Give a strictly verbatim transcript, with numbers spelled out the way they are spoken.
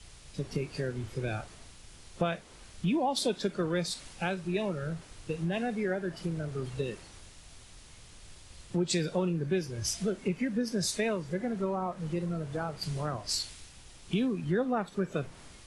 to take care of you for that. But you also took a risk as the owner that none of your other team members did, which is owning the business. Look, if your business fails, they're going to go out and get another job somewhere else. You, you're left with a